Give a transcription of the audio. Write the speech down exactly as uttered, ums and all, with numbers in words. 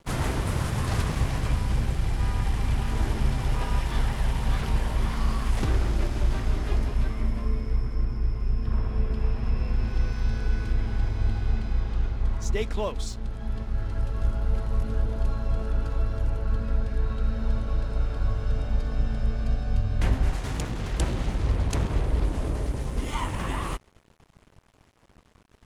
Stay close.